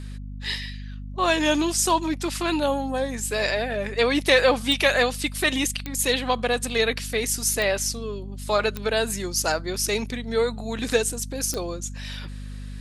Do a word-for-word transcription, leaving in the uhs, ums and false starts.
Olha, eu não sou muito fã, não, mas é, é, eu entendo, eu vi que- eu fico feliz que seja uma brasileira que fez sucesso fora do Brasil, sabe? Eu sempre me orgulho dessas pessoas.